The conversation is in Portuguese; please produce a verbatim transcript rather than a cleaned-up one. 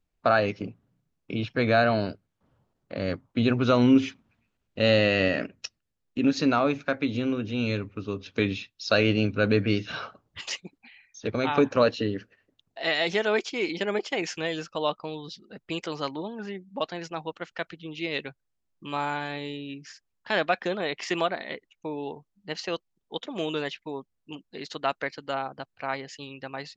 praia aqui. Eles pegaram, é, pediram para os alunos é, ir no sinal e ficar pedindo dinheiro para os outros, para eles saírem para beber. Sei como é que foi o Ah, trote aí. é, é, geralmente, geralmente é isso, né? Eles colocam os, é, pintam os alunos e botam eles na rua pra ficar pedindo dinheiro. Mas, cara, é bacana, é que você mora, é, tipo, deve ser out- outro mundo, né? Tipo, um- estudar perto da, da praia, assim, ainda mais